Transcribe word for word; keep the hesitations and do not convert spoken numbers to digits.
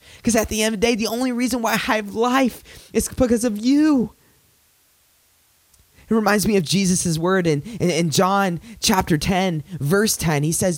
Because at the end of the day, the only reason why I have life is because of you. It reminds me of Jesus' word in, in, in John chapter ten, verse ten. He says,